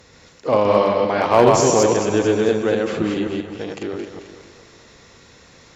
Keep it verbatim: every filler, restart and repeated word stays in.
Uh, my house so I can live in it rent free. Thank you.